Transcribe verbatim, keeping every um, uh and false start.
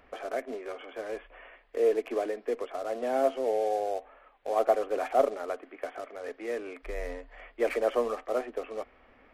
los arácnidos, o sea, es el equivalente pues a arañas o, o ácaros de la sarna, la típica sarna de piel, que y al final son unos parásitos, unos